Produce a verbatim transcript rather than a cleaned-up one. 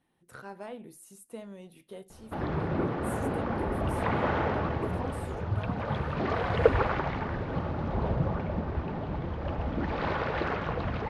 Travail, le système éducatif, le système professionnel en France, je parle, euh,